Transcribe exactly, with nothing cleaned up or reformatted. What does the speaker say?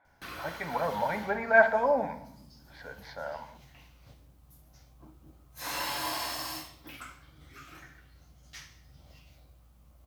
I can well mind when he left home, said Sam.